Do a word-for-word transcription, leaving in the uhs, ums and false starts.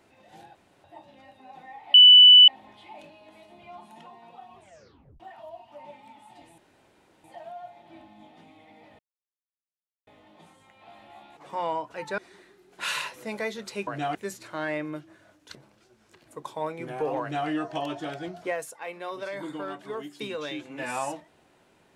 Paul, I just think I should take now this time to, for calling you now, boring. Now you're apologizing? Yes, I know this that I hurt your feelings. Now.